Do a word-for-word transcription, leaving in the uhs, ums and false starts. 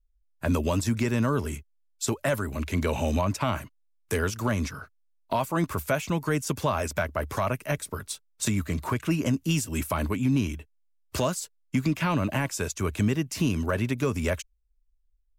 and the ones who get in early so everyone can go home on time. There's Grainger, offering professional-grade supplies backed by product experts so you can quickly and easily find what you need. Plus, you can count on access to a committed team ready to go the extra